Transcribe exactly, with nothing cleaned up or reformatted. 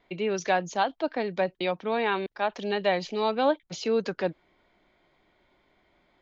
divus gadus atpakaļ, bet joprojām katru nedēļas nogali es jūtu, ka